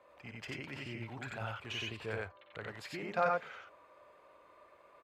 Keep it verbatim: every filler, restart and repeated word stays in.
Die tägliche Gute-Nacht-Geschichte. Da gibt es jeden Tag